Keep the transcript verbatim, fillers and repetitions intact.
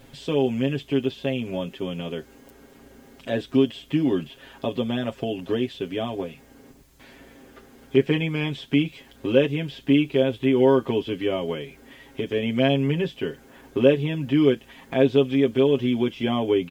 So minister the same one to another, as good stewards of the manifold grace of Yahweh. If any man speak, let him speak as the oracles of Yahweh. If any man minister, let him do it as of the ability which Yahweh